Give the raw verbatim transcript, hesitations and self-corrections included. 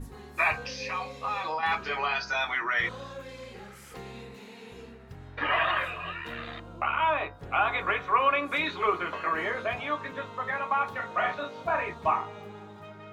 That chump, I laughed him last time we raided. Fine. I'll get rich ruining these losers' careers, and you can just forget about your precious sweaty spot.